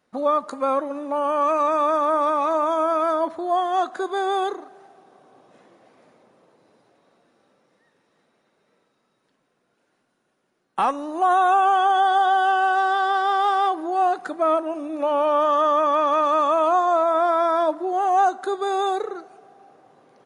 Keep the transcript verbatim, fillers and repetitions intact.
الله أكبر الله أكبر. الله أكبر الله أكبر.